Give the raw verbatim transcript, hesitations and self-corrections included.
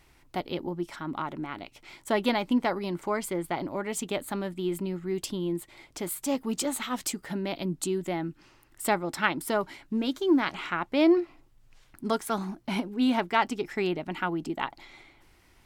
that it will become automatic. So again, I think that reinforces that in order to get some of these new routines to stick, we just have to commit and do them several times. So making that happen looks, a, we have got to get creative in how we do that.